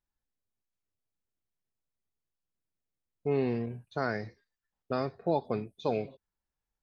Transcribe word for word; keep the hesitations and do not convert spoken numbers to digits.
อืมใช่แล้วพวกขนส่ง